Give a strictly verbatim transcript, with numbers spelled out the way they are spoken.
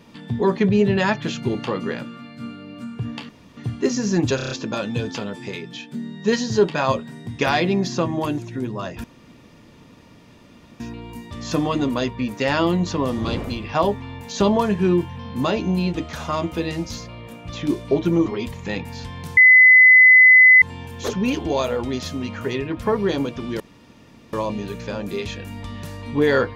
or it could be in an after-school program. This isn't just about notes on a page. This is about guiding someone through life. Someone that might be down, someone might need help, someone who might need the confidence to ultimately do great things. Sweetwater recently created a program with the We Are All Music Foundation, where